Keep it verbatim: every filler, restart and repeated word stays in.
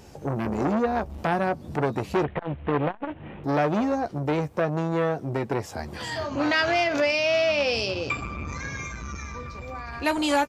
una medida para proteger, cautelar la vida de esta niña de tres años. ¡Una bebé! La unidad